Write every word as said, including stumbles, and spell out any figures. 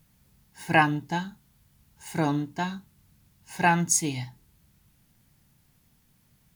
Franta, fronta, Francie.